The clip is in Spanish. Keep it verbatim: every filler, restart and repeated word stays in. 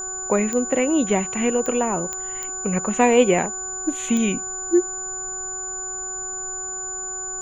coges un tren y ya estás del otro lado. Una cosa bella. Sí.